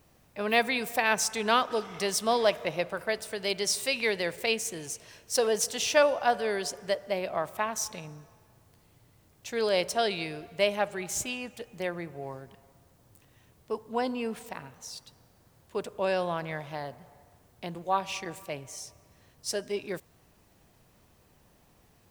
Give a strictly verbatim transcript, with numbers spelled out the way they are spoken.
And whenever you fast, do not look dismal like the hypocrites, for they disfigure their faces so as to show others that they are fasting. Truly, I tell you, they have received their reward. But when you fast, put oil on your head and wash your face, so that your